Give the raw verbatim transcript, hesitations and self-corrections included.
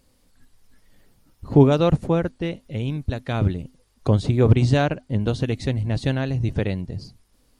Jugador fuerte e implacable, consiguió brillar en dos selecciones nacionales diferentes.